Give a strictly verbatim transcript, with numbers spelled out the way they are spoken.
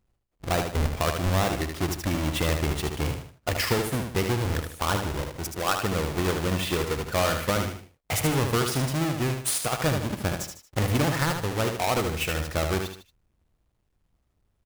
like in the parking lot at your kid's P E championship game. A trophy bigger than your five-year-old is blocking the rear windshield of the car in front of you. As they reverse into you, you're stuck on defense. And if you don't have the right auto insurance coverage,